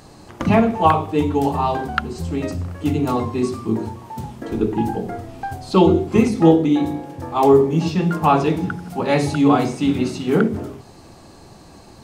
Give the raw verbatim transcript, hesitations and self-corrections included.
ten o'clock, they go out the streets giving out this book to the people. So this will be our mission project for S U I C this year.